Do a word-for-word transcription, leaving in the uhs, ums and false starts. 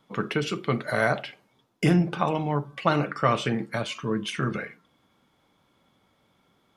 participant at in Palomar Planet Crossing Asteroid Survey.